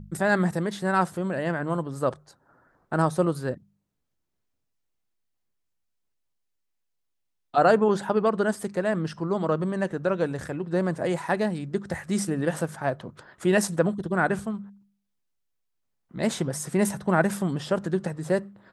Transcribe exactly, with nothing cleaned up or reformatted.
فانا ما اهتمتش ان انا اعرف في يوم من الايام عنوانه بالظبط. انا هوصله ازاي؟ قرايبي واصحابي برضه نفس الكلام، مش كلهم قريبين منك للدرجه اللي يخلوك دايما في اي حاجه يديك تحديث للي بيحصل في حياتهم. في ناس انت ممكن تكون عارفهم. ماشي، بس في ناس هتكون عارفهم مش شرط يديك تحديثات.